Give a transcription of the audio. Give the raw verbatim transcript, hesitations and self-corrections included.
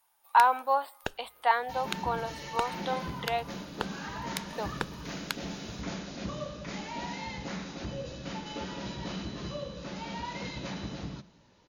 ambos estando con los Boston Red Sox.